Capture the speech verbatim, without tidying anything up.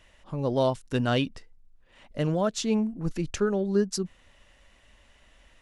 hung aloft the night, and watching with eternal lids of